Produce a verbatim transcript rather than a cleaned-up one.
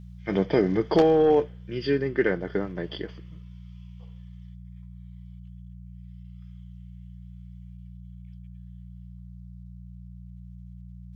あの、多分向こうにじゅうねんぐらいはなくならない気がする。